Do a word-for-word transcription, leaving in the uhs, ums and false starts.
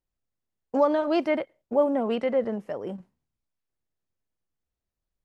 Well, no, we did it. Well, no, we did it in Philly.